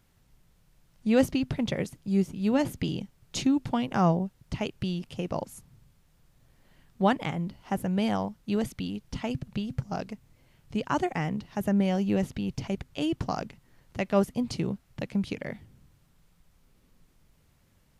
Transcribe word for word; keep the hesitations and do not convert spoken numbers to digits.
U S B printers use U S B two point oh Type B cables. One end has a male U S B Type B plug. The other end has a male U S B Type A plug that goes into the computer.